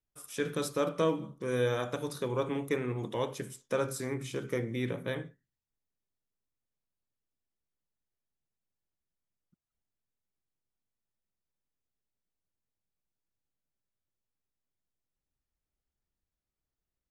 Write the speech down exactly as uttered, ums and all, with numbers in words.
في شركة ستارت اب آه، هتاخد خبرات ممكن متقعدش في ثلاث سنين في شركة كبيرة، فاهم؟